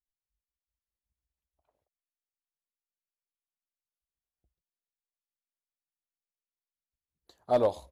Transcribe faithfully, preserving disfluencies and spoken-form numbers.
Alors,